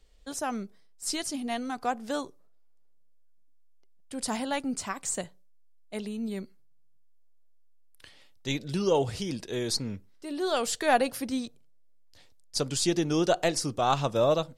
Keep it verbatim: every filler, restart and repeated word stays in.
alle sammen siger til hinanden og godt ved, du tager heller ikke en taxa alene hjem. Det lyder jo helt øh, sådan... Det lyder jo skørt, ikke? Fordi... Som du siger, det er noget, der altid bare har været der.